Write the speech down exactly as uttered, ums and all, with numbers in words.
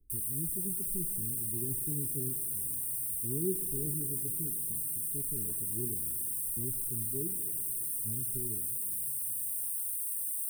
So answers into question is the Western intellectual. There is causes of deflection, separated willing, both from good and correct.